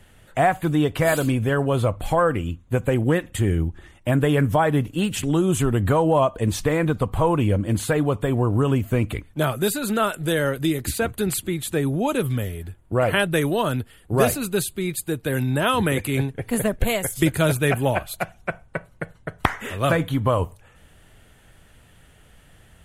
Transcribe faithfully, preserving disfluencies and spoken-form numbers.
After the academy, there was a party that they went to, and they invited each loser to go up and stand at the podium and say what they were really thinking. Now, this is not their the acceptance speech they would have made right. had they won. Right. This is the speech that they're now making because they're pissed because they've lost. Thank it. you both.